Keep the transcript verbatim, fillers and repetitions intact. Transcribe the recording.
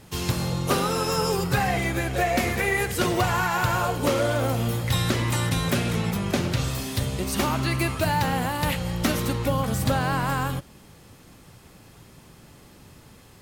Ooh, baby, baby, it's a wild world. It's hard to get by just upon a smile.